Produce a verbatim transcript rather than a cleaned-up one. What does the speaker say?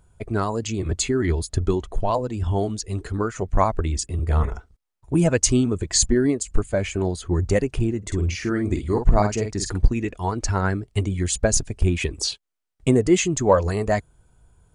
technology and materials to build quality homes and commercial properties in Ghana. We have a team of experienced professionals who are dedicated to ensuring that your project is completed on time and to your specifications. In addition to our land acquisition